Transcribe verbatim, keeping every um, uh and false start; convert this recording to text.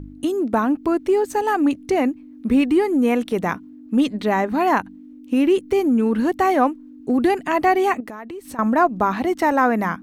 ᱤᱧ ᱵᱟᱝ ᱯᱟᱹᱛᱭᱟᱹᱣ ᱥᱟᱞᱟᱜ ᱢᱤᱫᱴᱟᱝ ᱵᱷᱤᱰᱤᱭᱳᱧ ᱧᱮᱞ ᱠᱮᱫᱟ ᱢᱤᱫ ᱰᱨᱟᱭᱵᱷᱟᱨᱟᱜ ᱦᱤᱲᱤᱡ ᱛᱮ ᱧᱩᱨᱦᱟᱹ ᱛᱟᱭᱚᱢ ᱩᱰᱟᱹᱱ ᱟᱰᱟ ᱨᱮᱭᱟᱜ ᱜᱟᱹᱰᱤ ᱥᱟᱢᱲᱟᱣ ᱵᱟᱦᱨᱮ ᱪᱟᱞᱟᱣ ᱮᱱᱟ ᱾